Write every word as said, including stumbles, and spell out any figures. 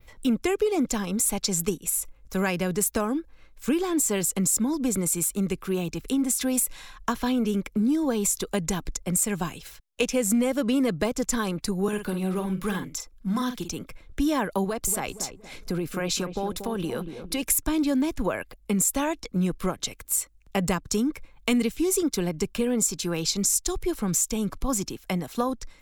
In turbulent times such as these, to ride out the storm, freelancers and small businesses in the creative industries are finding new ways to adapt and survive. It has never been a better time to work on your own brand, marketing, P R or website, to refresh your portfolio, to expand your network and start new projects. Adapting and refusing to let the current situation stop you from staying positive and afloat